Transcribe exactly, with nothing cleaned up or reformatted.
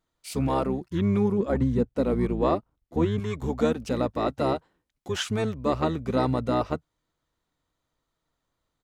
ಸುಮಾರು ಇನ್ನೂರು ಅಡಿ ಎತ್ತರವಿರುವ ಕೊಯ್ಲಿಘುಗರ್ ಜಲಪಾತ ಕುಶ್ಮೆಲ್ ಬಹಲ್ ಗ್ರಾಮದ ಹತ್ತಿರ